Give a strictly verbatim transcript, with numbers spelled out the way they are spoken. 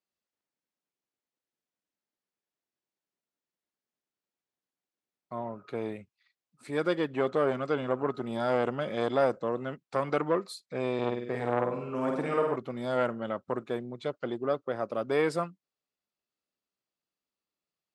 Ok. Fíjate que yo todavía no he tenido la oportunidad de verme, es la de Thorne- Thunderbolts, eh, pero no he tenido la oportunidad de vérmela porque hay muchas películas pues atrás de esa.